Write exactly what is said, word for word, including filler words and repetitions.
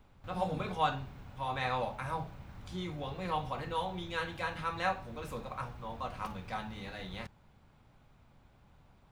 แล้วพอผมไม่ผ่อนพ่อแม่ก็บอกอ้าวขี้หวงไม่ยอมผ่อนให้น้องมีงานมีการทำแล้วผมก็เลยสวนกับอ้าวน้องก็ทำเหมือนกันนี่อะไรอย่างเงี้ย